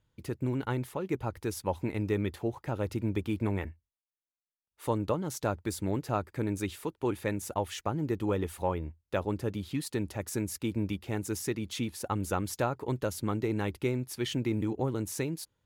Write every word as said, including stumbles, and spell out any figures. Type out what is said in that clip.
bietet nun ein vollgepacktes Wochenende mit hochkarätigen Begegnungen. Von Donnerstag bis Montag können sich Football-Fans auf spannende Duelle freuen, darunter die Houston Texans gegen die Kansas City Chiefs am Samstag und das Monday Night Game zwischen den New Orleans Saints